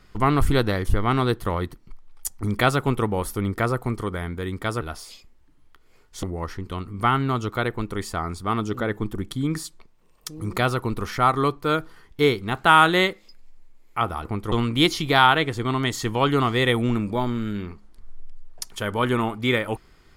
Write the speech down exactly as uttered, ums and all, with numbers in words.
vanno a Philadelphia, vanno a Detroit, in casa contro Boston, in casa contro Denver, in casa Dallas, Washington, vanno a giocare contro i Suns, vanno a giocare contro i Kings, in casa contro Charlotte e Natale ad Al contro. Sono dieci gare che secondo me, se vogliono avere un buon, cioè vogliono dire